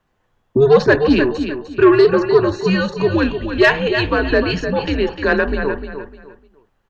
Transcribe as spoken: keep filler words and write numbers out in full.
Hubo saqueos, problemas conocidos como el pillaje y vandalismo en escala menor.